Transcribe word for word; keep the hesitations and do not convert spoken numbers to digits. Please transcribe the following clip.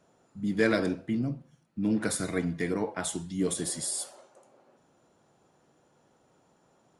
Videla del Pino nunca se reintegró a su diócesis.